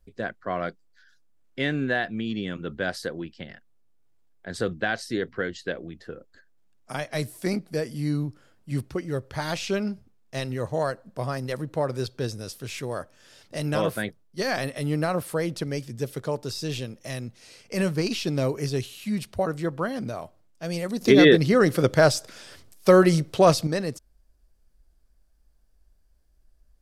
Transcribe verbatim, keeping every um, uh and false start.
that product in that medium the best that we can. And so that's the approach that we took. I, I think that you you've put your passion and your heart behind every part of this business for sure. And not, oh, af- thank yeah. And, and you're not afraid to make the difficult decision. And innovation though is a huge part of your brand though. I mean, everything it I've is. been hearing for the past thirty plus minutes